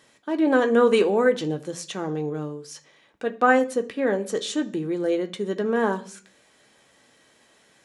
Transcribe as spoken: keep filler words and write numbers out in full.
I do not know the origin of this charming rose, but by its appearance it should be related to the damask.